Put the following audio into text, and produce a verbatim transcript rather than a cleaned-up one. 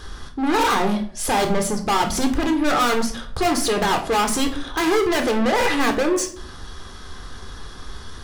"My," sighed Missus Bobbsey, putting her arms closer about Flossie. "I hope nothing more happens."